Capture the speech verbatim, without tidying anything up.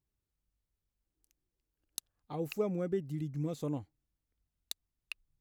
Au fua muai be diri juma sono.